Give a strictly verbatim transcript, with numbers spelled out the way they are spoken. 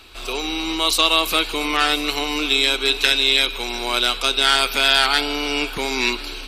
ثم صرفكم عنهم ليبتليكم ولقد عفا عنكم